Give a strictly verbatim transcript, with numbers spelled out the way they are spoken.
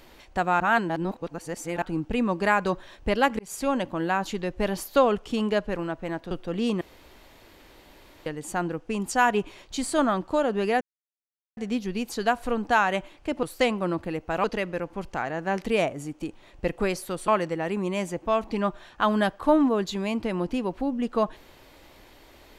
Tawaran non era in primo grado per l'aggressione con l'acido e per stalking per una pena sottolinea. Alessandro Pinzari ci sono ancora due gradi di giudizio da affrontare che sostengono che le parole potrebbero portare ad altri esiti. Per questo sole della Riminese portino a un coinvolgimento emotivo pubblico